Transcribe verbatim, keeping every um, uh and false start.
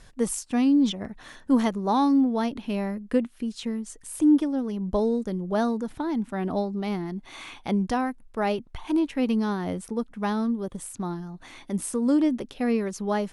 The stranger, who had long white hair, good features, singularly bold and well-defined for an old man, and dark, bright, penetrating eyes, looked round with a smile, and saluted the carrier's wife